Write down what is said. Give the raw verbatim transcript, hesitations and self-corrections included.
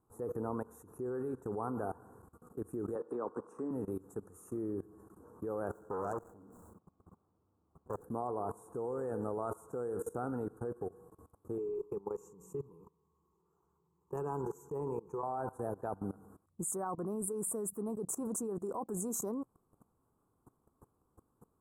economic security, to wonder if you get the opportunity to pursue your aspirations. That's my life story and the life story of so many people here in Western Sydney. That understanding drives our government. Mister Albanese says the negativity of the opposition